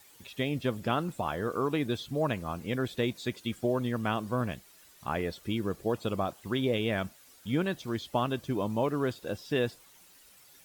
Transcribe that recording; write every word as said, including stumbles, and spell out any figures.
Exchange of gunfire early this morning on Interstate sixty-four near Mount Vernon. I S P reports at about three a.m. units responded to a motorist assist